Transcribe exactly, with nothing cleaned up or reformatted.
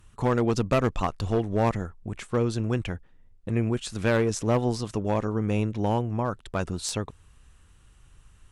corner was a butter pot to hold water, which froze in winter, and in which the various levels of the water remained long marked by those circles.